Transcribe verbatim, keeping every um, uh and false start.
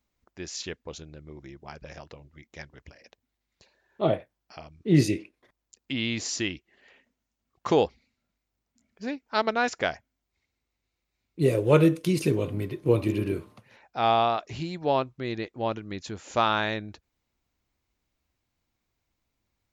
this ship was in the movie. Why the hell don't we can't we play it? Oh yeah. Um, easy. Easy. Cool. See, I'm a nice guy. Yeah. What did Gisli want me to, want you to do? Uh, he want me to, wanted me to find